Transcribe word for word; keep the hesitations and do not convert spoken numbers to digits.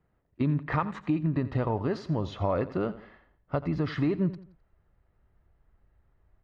Im Kampf gegen den Terrorismus heute hat dieser Schweden